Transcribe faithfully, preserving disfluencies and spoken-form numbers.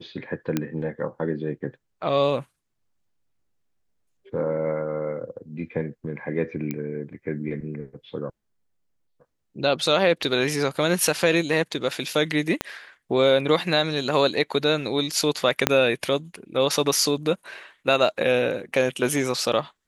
نفس الحتة اللي هناك أو حاجة زي كده. اه. فدي كانت من الحاجات اللي اللي كانت جميلة بصراحة. لا بصراحة هي بتبقى لذيذة، وكمان السفاري اللي هي بتبقى في الفجر دي، ونروح نعمل اللي هو الإيكو ده، نقول صوت بعد كده يترد، اللي هو صدى الصوت ده. لا لا، آه، كانت لذيذة بصراحة.